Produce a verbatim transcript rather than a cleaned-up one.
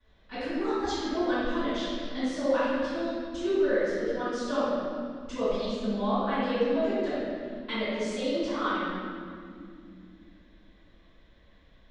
I could not let him go unpunished, and so I killed two birds with one stone. To appease the mob, I gave them a victim, and at the same time